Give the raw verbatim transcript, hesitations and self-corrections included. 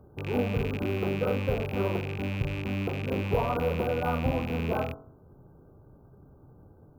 Nel cuore della musica